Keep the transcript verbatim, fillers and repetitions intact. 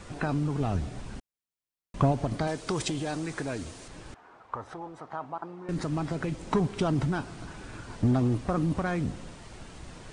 cầm nụ lời có bàn tay tôi chỉ giang đi cái đây có xuốngสถาบัน miền sầm ban ra cái cục chân thế nào nằng prang prang